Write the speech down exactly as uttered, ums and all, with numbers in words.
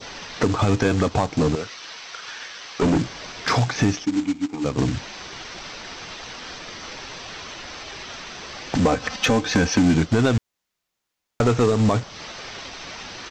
Haritamda patladı. Böyle çok sesli bir düdük alalım. Bak çok sesli bir düdük. Neden? Haritadan bak.